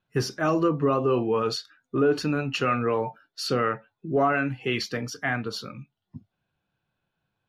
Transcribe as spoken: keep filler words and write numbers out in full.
His elder brother was Lieutenant General Sir Warren Hastings Anderson.